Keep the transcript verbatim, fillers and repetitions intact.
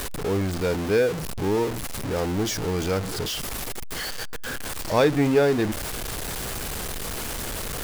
O yüzden de bu yanlış olacaktır. Ay dünya ile